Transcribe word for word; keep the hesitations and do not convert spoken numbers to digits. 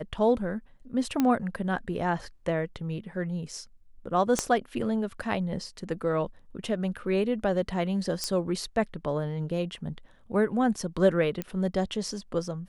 had told her Mister Morton could not be asked there to meet her niece. But all the slight feeling of kindness to the girl which had been created by the tidings of so respectable an engagement were at once obliterated from the Duchess's bosom.